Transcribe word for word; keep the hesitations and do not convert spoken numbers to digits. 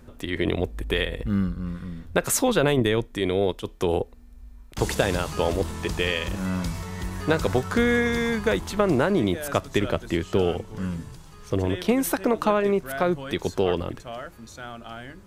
っていうふうに思ってて、うんうんうん、なんかそうじゃないんだよっていうのをちょっと解きたいなとは思ってて、うん、なんか僕が一番何に使ってるかっていうと、うん、その検索の代わりに使うっていうことなんで